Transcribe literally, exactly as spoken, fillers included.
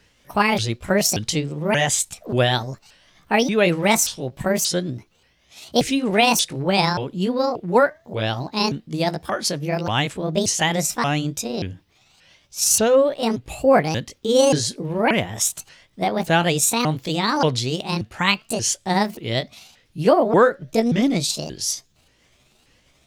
requires a person to rest well. Are you a restful person? If you rest well, you will work well, and the other parts of your life will be satisfying too. So important is rest that without a sound theology and practice of it, your work diminishes.